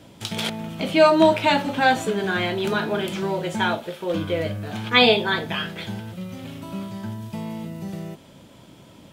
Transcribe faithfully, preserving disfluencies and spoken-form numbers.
If you're a more careful person than I am, you might want to draw this out before you do it, but I ain't like that.